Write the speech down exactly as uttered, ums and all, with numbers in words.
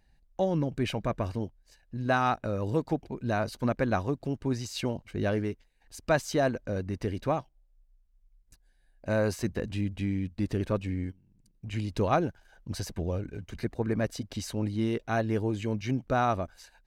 en n'empêchant pas pardon, la, euh, recompo- la, ce qu'on appelle la recomposition, je vais y arriver, spatiale euh, des territoires, euh, c'est du, du, des territoires du, du littoral. Donc ça, c'est pour euh, toutes les problématiques qui sont liées à l'érosion d'une part